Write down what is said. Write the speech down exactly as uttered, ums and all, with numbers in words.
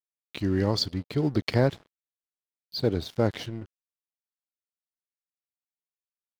Curiosity killed the cat. Satisfaction